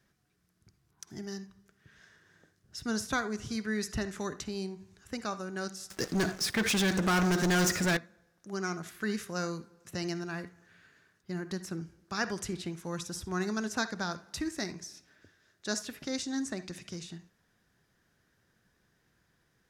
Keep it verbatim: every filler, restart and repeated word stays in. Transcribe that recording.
Amen. So I'm going to start with Hebrews ten fourteen. I think all the notes, the no, scriptures are at the bottom of the notes because I went on a free flow thing and then I, you know, did some Bible teaching for us this morning. I'm going to talk about two things, justification and sanctification.